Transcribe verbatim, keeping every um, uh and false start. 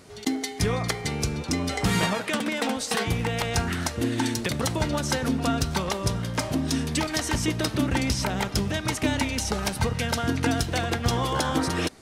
Yo, mejor cambiemos de idea. Te propongo hacer un pacto. Yo necesito tu risa, tú de mis caricias, ¿por qué maltratarnos?